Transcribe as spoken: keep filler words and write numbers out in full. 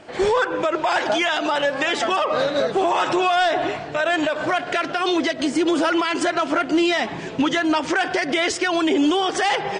बहुत बर्बाद किया हमारे देश को, बहुत हुआ है। अरे नफरत करता हूँ, मुझे किसी मुसलमान से नफरत नहीं है, मुझे नफरत है देश के उन हिंदुओं से